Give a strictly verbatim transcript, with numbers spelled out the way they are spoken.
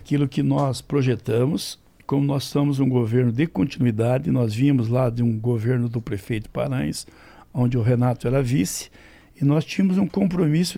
aquilo que nós projetamos. Como nós estamos um governo de continuidade, nós vimos lá de um governo do prefeito Paranhos, onde o Renato era vice, e nós tínhamos um compromisso